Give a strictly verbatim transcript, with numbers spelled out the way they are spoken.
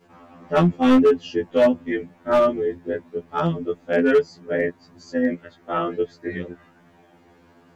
Dumbfounded, she told him calmly that a pound of feathers weighed the same as a pound of steel.